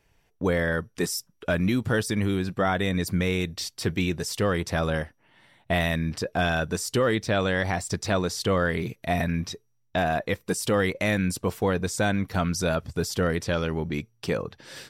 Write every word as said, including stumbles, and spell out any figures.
where this a new person who is brought in is made to be the storyteller, and uh, the storyteller has to tell a story, and uh, if the story ends before the sun comes up, the storyteller will be killed.